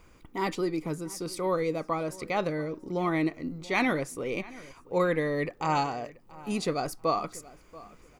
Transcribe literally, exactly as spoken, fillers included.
Naturally, because it's the story that brought us together, Lauren generously ordered uh, each of us books.